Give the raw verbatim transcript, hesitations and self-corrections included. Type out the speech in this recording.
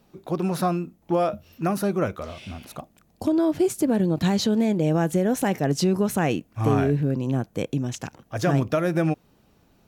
子どもさんは何歳ぐらいからなんですか？このフェスティバルの対象年齢はゼロさいからじゅうごさいっていう風になっていました。はい、あ、じゃあもう誰でも